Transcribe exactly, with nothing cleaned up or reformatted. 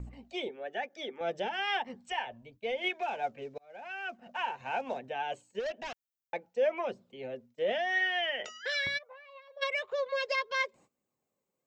কি মজা কি মজা, চারদিকেই বরফে বরফ। আহা মজা আসছে, লাগছে, মস্তি হচ্ছে। আমারও খুব মজা পাচ্ছে।